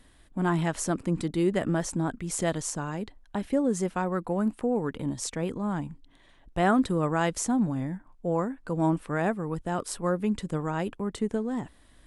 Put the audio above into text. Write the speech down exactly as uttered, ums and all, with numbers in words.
When I have something to do that must not be set aside, I feel as if I were going forward in a straight line, bound to arrive somewhere, or go on forever without swerving to the right or to the left.